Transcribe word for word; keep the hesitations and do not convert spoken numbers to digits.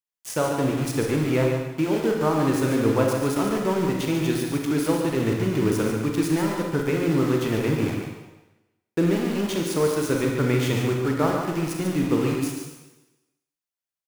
South and east of India, the older Brahmanism in the west was undergoing the changes which resulted in the Hinduism which is now the prevailing religion of India. The many ancient sources of information with regard to these Hindu beliefs